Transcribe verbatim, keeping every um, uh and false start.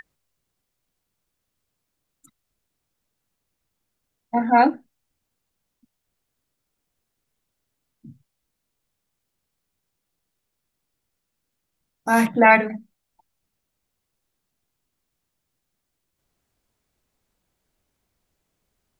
Ajá. Ah, claro.